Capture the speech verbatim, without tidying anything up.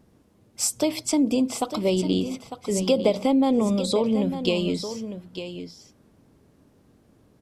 Sṭif d tamdint taqbaylit, tezga-d ar tama n unẓul n Bgayet.